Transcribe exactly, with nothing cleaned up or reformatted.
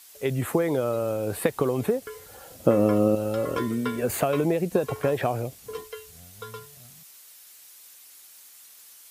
Et du foin euh, sec que l'on fait, euh, ça a le mérite d'être pris en charge.